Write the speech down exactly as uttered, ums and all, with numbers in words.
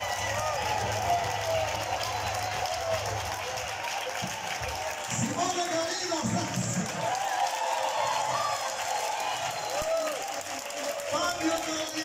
Simone Garino, Fabio